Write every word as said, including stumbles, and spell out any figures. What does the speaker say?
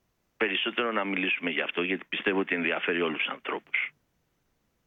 περισσότερο να μιλήσουμε γι' αυτό, γιατί πιστεύω ότι ενδιαφέρει όλους τους ανθρώπους.